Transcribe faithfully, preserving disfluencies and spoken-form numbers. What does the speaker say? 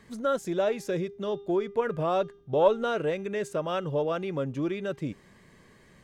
ગ્લવ્સના સિલાઈ સહિતનો કોઈ પણ ભાગ બોલના રેંગને સમાન હોવાની મંજૂરી નથી.